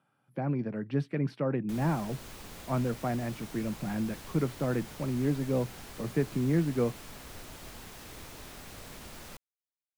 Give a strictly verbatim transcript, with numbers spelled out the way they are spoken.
family that are just getting started now on their financial freedom plan that could have started twenty years ago or fifteen years ago,